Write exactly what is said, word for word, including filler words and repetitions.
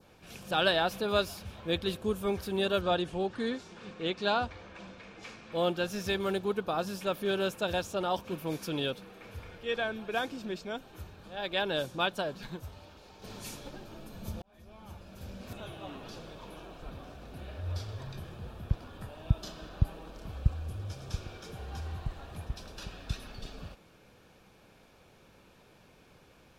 Das allererste, was wirklich gut funktioniert hat, war die Fokü, eh klar. Und das ist eben eine gute Basis dafür, dass der Rest dann auch gut funktioniert. Okay, dann bedanke ich mich, ne? Ja, gerne. Mahlzeit.